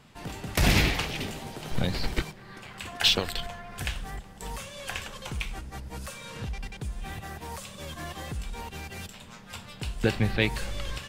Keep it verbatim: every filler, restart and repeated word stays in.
Nice. Short. Let me fake.